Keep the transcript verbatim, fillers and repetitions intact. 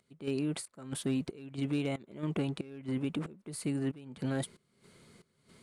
It, it comes with eight G B RAM and twenty-eight G B to fifty-six G B internal